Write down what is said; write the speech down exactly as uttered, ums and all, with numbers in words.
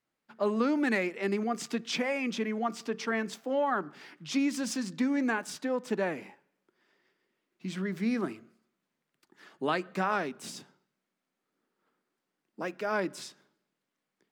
illuminate, and he wants to change, and he wants to transform. Jesus is doing that still today. He's revealing. Light guides. Light guides.